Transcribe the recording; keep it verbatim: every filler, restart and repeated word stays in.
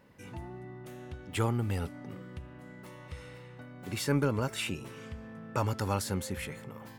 John Milton. Když jsem byl mladší, pamatoval jsem si všechno.